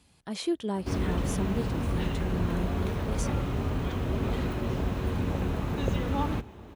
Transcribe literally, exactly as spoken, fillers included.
I should like to have some little thing to remind me of this. Does your mom